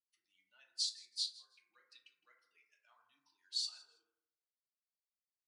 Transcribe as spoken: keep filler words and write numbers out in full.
for the United States are directed directly at our nuclear silo.